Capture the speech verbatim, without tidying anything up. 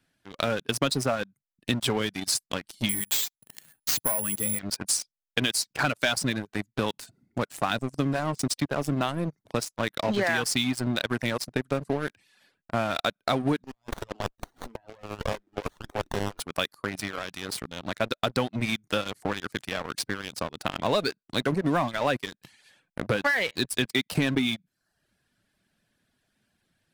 uh, as much as I enjoy these like huge, sprawling games, it's and it's kind of fascinating that they've built what five of them now since two thousand nine, plus like all the yeah. D L Cs and everything else that they've done for it. Uh, I I wouldn't like more frequent games with like crazier ideas for them. Like I, I don't need the forty or fifty hour experience all the time. I love it. Like don't get me wrong, I like it, but right. it's it, it can be